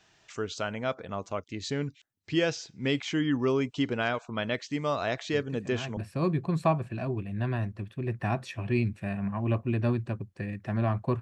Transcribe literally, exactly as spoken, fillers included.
for signing up, and I'll talk to you soon. P S make sure you really keep an eye out for my next email. I actually have an متفق معاك، additional بس هو بيكون صعب في الأول، إنما أنت بتقول أنت قعدت شهرين، فمعقولة كل ده وأنت كنت تعمله عن كره؟